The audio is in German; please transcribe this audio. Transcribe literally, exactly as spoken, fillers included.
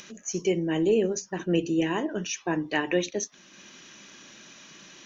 Zieht den Malleus nach medial und spannt dadurch das